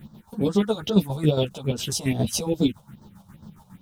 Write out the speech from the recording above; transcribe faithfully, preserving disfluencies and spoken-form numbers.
比如说这个政府为了这个实现消费。